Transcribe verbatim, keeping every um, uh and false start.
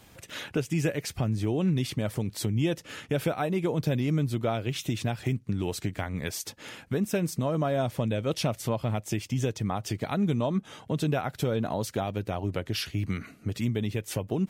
dass diese Expansion nicht mehr funktioniert, ja für einige Unternehmen sogar richtig nach hinten losgegangen ist. Vinzenz Neumeier von der Wirtschaftswoche hat sich dieser Thematik angenommen und in der aktuellen Ausgabe darüber geschrieben. Mit ihm bin ich jetzt verbunden.